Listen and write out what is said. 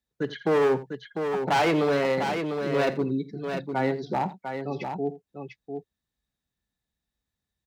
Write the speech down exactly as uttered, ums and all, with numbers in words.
Então, tipo, então, tipo, a praia não é, praia não é, não é bonita, não é praias lá, praias então, lá, tipo, então, tipo,